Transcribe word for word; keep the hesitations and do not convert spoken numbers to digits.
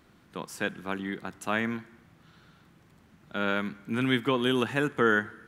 dot set value at time. Um, and then we've got a little helper